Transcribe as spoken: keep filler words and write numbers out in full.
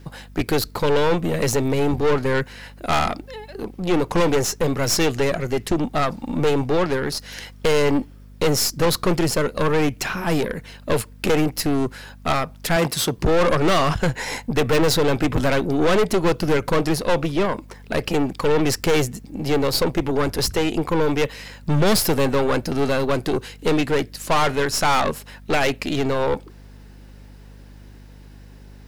because Colombia is the main border. Uh, you know, Colombia and Brazil, they are the two uh, main borders, and and those countries are already tired of getting to uh, trying to support or not the Venezuelan people that are wanting to go to their countries or beyond. Like in Colombia's case, you know, some people want to stay in Colombia. Most of them don't want to do that. Want to immigrate farther south, like, you know,